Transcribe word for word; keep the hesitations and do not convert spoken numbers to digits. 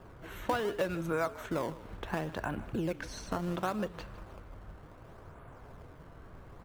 Voll im Workflow, teilte Alexandra mit.